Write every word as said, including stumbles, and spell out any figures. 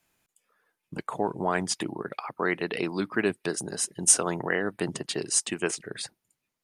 The court wine steward operated a lucrative business in selling rare vintages to visitors.